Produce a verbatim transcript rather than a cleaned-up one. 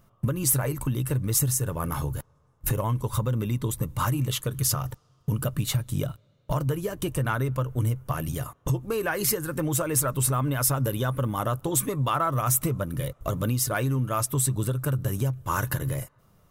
बनी इसराइल को लेकर मिस्र से रवाना हो गए। फिरौन को खबर मिली तो उसने भारी लश्कर के साथ उनका पीछा किया और दरिया के किनारे पर उन्हें पा लिया। हुक्म इलाही से हजरत मूसा अलैहिस्सलाम ने असा दरिया पर मारा तो उसमें बारह रास्ते बन गए और बनी इसराइल उन रास्तों से गुजरकर दरिया पार कर गए।